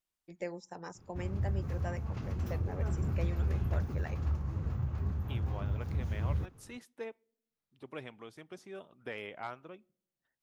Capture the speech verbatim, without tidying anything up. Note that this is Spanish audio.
te gusta más? Coméntame y trata de convencerme a ver si es que hay uno mejor que el iPhone. Y bueno, creo que mejor no existe. Yo, por ejemplo, siempre he sido de Android.